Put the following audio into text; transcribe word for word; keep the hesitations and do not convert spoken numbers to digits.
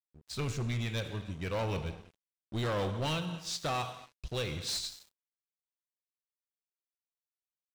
social media network, you get all of it. We are a one-stop place